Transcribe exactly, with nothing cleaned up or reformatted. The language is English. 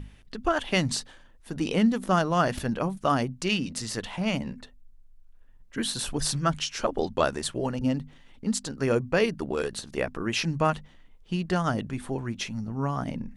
Depart hence, for the end of thy life and of thy deeds is at hand." Drusus was much troubled by this warning, and instantly obeyed the words of the apparition, but he died before reaching the Rhine.